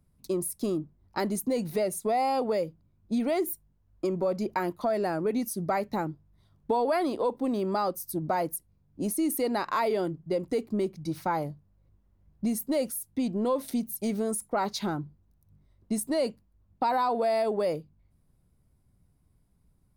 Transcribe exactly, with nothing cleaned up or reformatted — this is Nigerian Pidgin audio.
im skin and the snake vex well well. E raise im body and coil am ready to bite am, but when e open im mouth to bite, e see say na iron dem take make the file. The snake speed no fit even scratch am. The snake para well well.